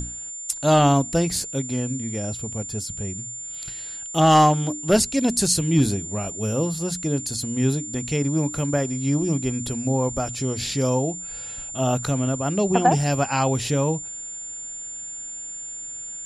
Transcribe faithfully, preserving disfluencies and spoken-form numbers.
Uh, thanks again, you guys, for participating. Um, let's get into some music, Rockwells. Let's get into some music. Then, Katie, we're going to come back to you. We're going to get into more about your show uh, coming up. I know we okay. only have an hour show.